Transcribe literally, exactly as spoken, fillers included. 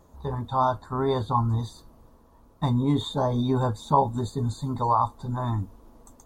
their entire careers on this, and you say you have solved this in a single afternoon.